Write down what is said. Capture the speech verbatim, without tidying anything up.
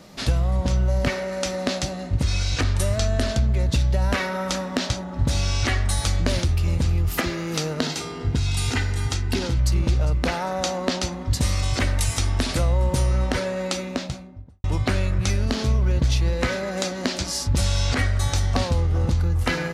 Don't let them get you down, making you feel guilty about golden rain will bring you riches, all the good things.